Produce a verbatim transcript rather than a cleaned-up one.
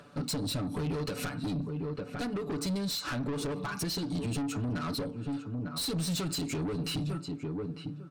正向回流的反应。但如果今天韩国说把这些移居生全部拿走，是不是就解决问题？就解决问题。